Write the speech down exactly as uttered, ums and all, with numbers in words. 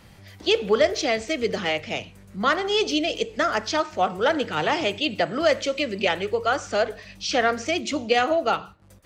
ये बुलंदशहर से विधायक है। माननीय जी ने इतना अच्छा फॉर्मूला निकाला है कि डब्ल्यू एच ओ के वैज्ञानिकों का सर शर्म से झुक गया होगा।